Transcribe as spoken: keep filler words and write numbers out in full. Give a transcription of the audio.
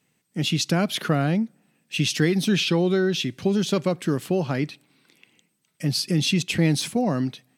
And she stops crying. She straightens her shoulders. She pulls herself up to her full height. And, and she's transformed